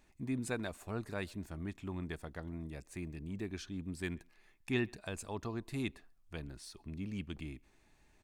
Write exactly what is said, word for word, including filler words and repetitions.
in dem seine erfolgreichen Vermittlungen der vergangenen Jahrzehnte niedergeschrieben sind, gilt als Autorität, wenn es um die Liebe geht.